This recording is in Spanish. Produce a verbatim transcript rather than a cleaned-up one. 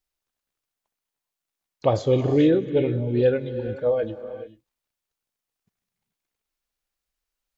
Pasó el ruido, pero no vieron ningún caballo.